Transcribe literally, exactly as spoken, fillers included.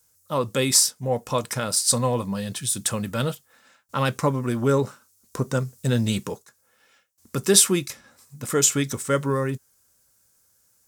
I'll base more podcasts on all of my interviews with Tony Bennett, and I probably will put them in an ebook. But this week, the first week of February,